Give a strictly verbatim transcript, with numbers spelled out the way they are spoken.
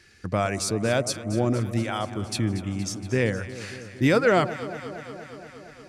your body. So that's one of the opportunities there. The other opportunity